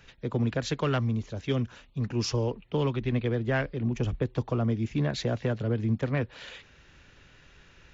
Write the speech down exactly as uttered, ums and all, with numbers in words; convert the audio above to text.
eh, comunicarse con la administración, incluso todo lo que tiene que ver ya en muchos aspectos con la medicina se hace a través de Internet.